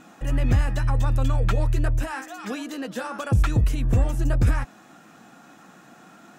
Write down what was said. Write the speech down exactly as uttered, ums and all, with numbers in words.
And they mad that I'd rather not walk in the pack. Weed in the jar, but I still keep rolls in the pack.